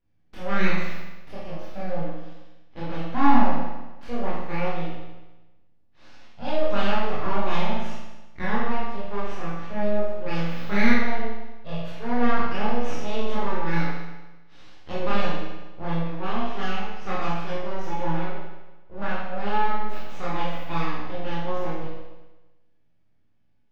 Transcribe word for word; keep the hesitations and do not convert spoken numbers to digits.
Last second soon, and they fall to a failure. And well, alright, I want people to prove my final, eternal, unchangeable love. And then, when gray hair saw their temples adorned, like lambs saw their spell in their bosom.